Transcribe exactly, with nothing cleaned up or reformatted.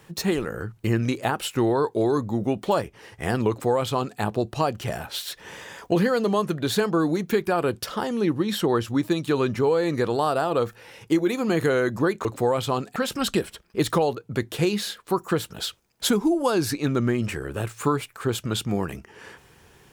Taylor in the App Store or Google Play, and look for us on Apple Podcasts. Well, here in the month of December, we picked out a timely resource we think you'll enjoy and get a lot out of. It would even make a great book for us on Christmas gift. It's called The Case for Christmas. So who was in the manger that first Christmas morning?